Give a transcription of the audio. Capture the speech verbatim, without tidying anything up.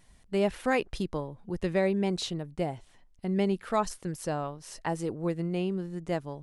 They affright people with the very mention of death, and many cross themselves as it were the name of the devil.